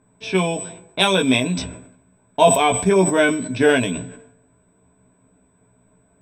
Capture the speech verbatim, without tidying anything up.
essential element of our pilgrim journey.